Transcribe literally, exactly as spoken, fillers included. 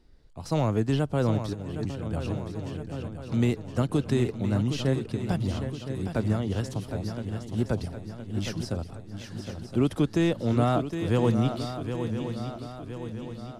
Alors ça, on en avait déjà parlé dans l'épisode de Berger. Mais d'un côté, on a Michel qui est pas bien, il est pas bien, il reste en France, il est pas bien. Michou, ça va pas. De l'autre côté, on a Véronique,